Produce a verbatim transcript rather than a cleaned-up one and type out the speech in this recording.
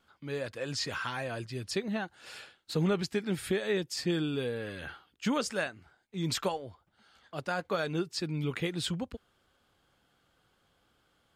med, at alle siger hej og alle de her ting her. Så hun har bestilt en ferie til øh, Djursland i en skov. Og der går jeg ned til den lokale Superbrug.